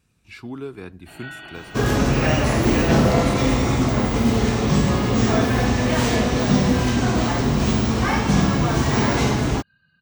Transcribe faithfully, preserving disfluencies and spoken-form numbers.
Die Schule werden die Fünftklässler